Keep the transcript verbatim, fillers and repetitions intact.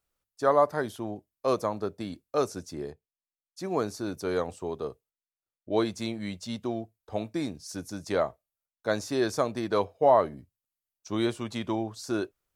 加拉太书二章的第二十节，经文是这样说的：我已经与基督同定十字架，感谢上帝的话语。主耶稣基督是